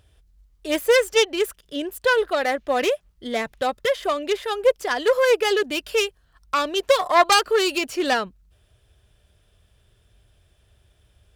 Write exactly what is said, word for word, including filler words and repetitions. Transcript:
SSD disk install করার পরে ল্যাপটপটা সঙ্গে সঙ্গে চালু হয়ে গেল দেখে আমি তো অবাক হয়ে গেছিলাম!